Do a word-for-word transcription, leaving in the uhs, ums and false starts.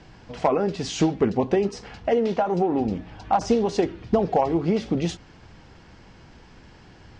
alto-falantes super potentes é limitar o volume. Assim você não corre o risco de